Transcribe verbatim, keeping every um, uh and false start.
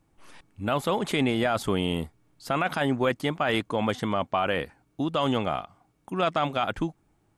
နောက်ဆုံးအခြေအနေအရဆိုရင်ဆန္ဒခံယူပွဲကျင်းပရေးကော်မရှင်မှာပါတဲ့ဦးတောင်းညွန့်ကကုလသမဂ္ဂအထူး